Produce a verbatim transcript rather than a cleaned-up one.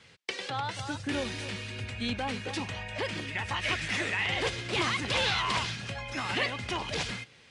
ファーストクローズディバイド。皆さん食らえ。やってよ。ガレロット。